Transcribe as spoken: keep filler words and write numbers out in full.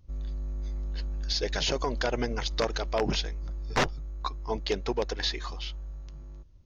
Se casó con Carmen Astorga Paulsen, con quien tuvo tres hijos.